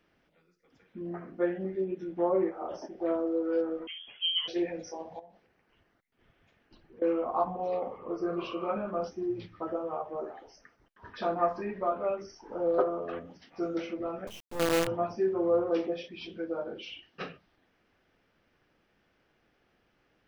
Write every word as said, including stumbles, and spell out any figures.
Mm, Hvad nylig de borgerlige har сказали, Lehenson, اما زنده شدن مسیح قدم اول است. چند هفته بعد از زنده شدنش مسیح دوباره برگشت پیش پدرش.